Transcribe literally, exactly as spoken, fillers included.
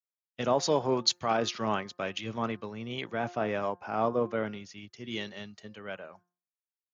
It also holds prized drawings by Giovanni Bellini, Raphael, Paolo Veronese, Titian and Tintoretto.